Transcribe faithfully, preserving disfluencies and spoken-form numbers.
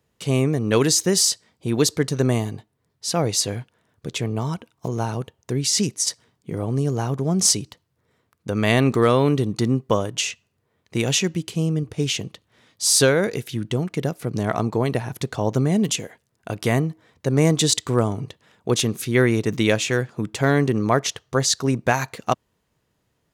came and noticed this, he whispered to the man, "Sorry, sir, but you're not allowed three seats. You're only allowed one seat." The man groaned and didn't budge. The usher became impatient. "Sir, if you don't get up from there, I'm going to have to call the manager." Again, the man just groaned, which infuriated the usher, who turned and marched briskly back up